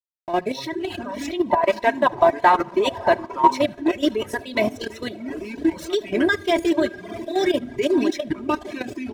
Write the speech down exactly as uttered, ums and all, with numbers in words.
Audition में casting director का बर्ताव देखकर मुझे बड़ी बेइज्जती महसूस हुई। उसकी हिम्मत कैसी हुई पूरे दिन मुझे हिम्मत कैसी